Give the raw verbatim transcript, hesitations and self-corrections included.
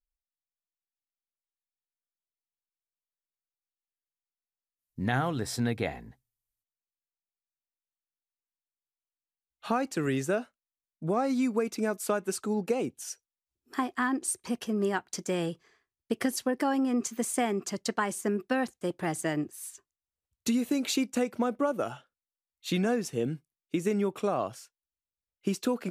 Now listen again. Hi, Teresa. Why are you waiting outside the school gates? My aunt's picking me up today because we're going into the centre to buy some birthday presents. Do you think she'd take my brother? She knows him. He's in your class. He's talking